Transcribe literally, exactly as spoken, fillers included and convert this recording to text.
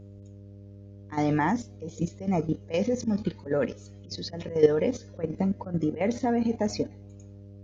Además, existen allí peces multicolores y sus alrededores cuentan con diversa vegetación.